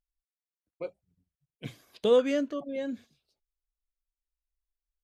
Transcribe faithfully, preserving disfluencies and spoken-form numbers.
Bue todo bien, todo bien.